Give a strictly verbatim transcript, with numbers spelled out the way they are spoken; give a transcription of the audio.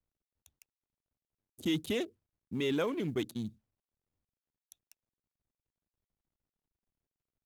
Keke mai launin baƙi.